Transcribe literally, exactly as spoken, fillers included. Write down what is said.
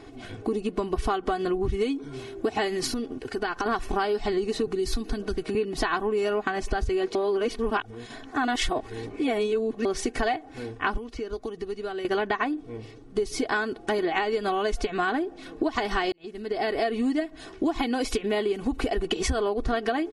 gurigii bambafaal baan lagu riday waxaan sun daaqadaha furaayo waxa laga soo galay suntan dadka kaga ilmisa caruur yar waxaan istaa sagaal joog ana sho yahay uu si kale caruurtii yar qori dabadii baa laga la dhacay de si aan qayl caadi ah loo isticmaalay waxay haayeen ciidamada R R U da waxay noo isticmaalayeen hubkii argagixisada loogu talagalay